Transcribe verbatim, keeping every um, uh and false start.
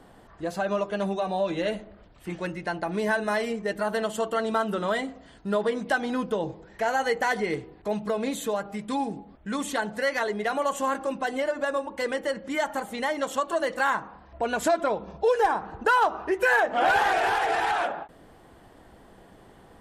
Ya sabemos lo que nos jugamos hoy, ¿eh? Cincuenta y tantas mil almas ahí detrás de nosotros animándonos, ¿eh? noventa minutos, cada detalle, compromiso, actitud, lucha, entrega. Le miramos los ojos al compañero y vemos que mete el pie hasta el final y nosotros detrás. Por nosotros. Una, dos y tres.